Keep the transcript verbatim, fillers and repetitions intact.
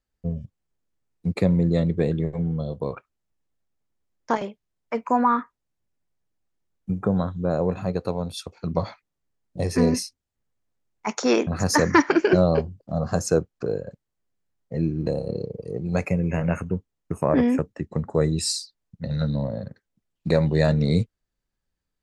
مم. نكمل يعني باقي اليوم بار. طيب، الجمعة. الجمعة بقى أول حاجة طبعا الصبح البحر مم. أساسي. أكيد. على حسب اه على حسب ال- المكان اللي هناخده. شوف أقرب مم. شط يكون كويس، لأن إنه جنبه يعني إيه